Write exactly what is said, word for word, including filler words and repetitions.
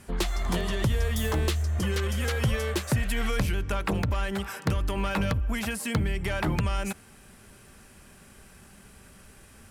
Yeah, yeah, yeah, yeah, yeah, yeah, yeah. Si tu veux, je t'accompagne dans ton malheur. Oui, je suis mégalomane.